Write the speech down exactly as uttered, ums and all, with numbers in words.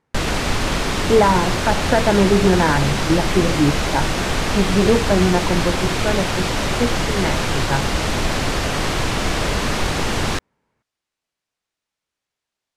La facciata meridionale, la più vista, si sviluppa in una composizione pressoché simmetrica.